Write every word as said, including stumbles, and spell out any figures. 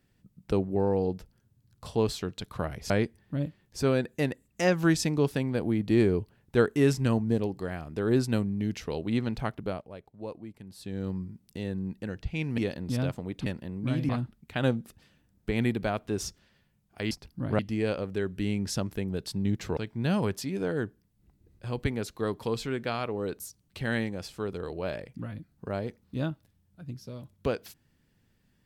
the world closer to Christ, right? Right. So in, in every single thing that we do, there is no middle ground. There is no neutral. We even talked about like what we consume in entertainment and yeah. stuff, and we t- and media right, yeah. kind of bandied about this right. idea of there being something that's neutral. Like, no, it's either helping us grow closer to God or it's carrying us further away. Right. Right? Yeah, I think so. But